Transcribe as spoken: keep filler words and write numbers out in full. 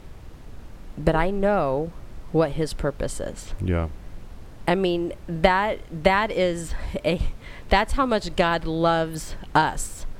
but I know what his purpose is. Yeah. I mean, that that is a that's how much God loves us.